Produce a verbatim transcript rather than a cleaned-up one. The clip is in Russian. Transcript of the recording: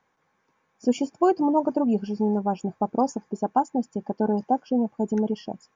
Существует много других жизненно важных вопросов безопасности, которые также необходимо решать.